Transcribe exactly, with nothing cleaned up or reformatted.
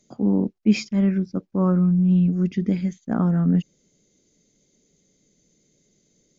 خوب، بیشتر روزا بارونی، وجود حس آرامش.